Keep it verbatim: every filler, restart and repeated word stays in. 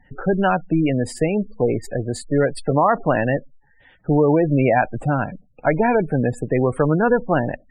could not be in the same place as the spirits from our planet who were with me at the time. I gathered from this that they were from another planet,